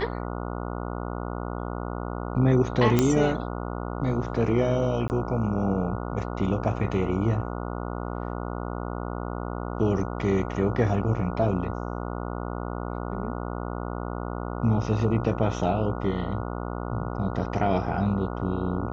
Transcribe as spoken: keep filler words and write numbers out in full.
Me gustaría, hacer. me gustaría algo como estilo cafetería, porque creo que es algo rentable. Ujú. No sé si a ti te ha pasado que cuando estás trabajando, tú